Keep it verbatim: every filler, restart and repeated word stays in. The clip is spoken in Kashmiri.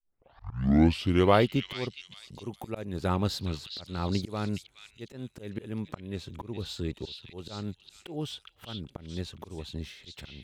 یہِ چھِ رٮ۪وٲیتی طور گروکُلا نظامس منٛز پرناونہٕ یِوان ییٚتٮ۪ن طٲلبہِ علم پننِس گروَس سۭتۍ اوس روزان تہٕ اوس فن پننِس گروَس نِش ہیٚچھان۔